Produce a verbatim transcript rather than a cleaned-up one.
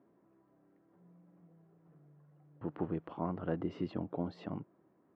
Vous pouvez prendre la décision consciente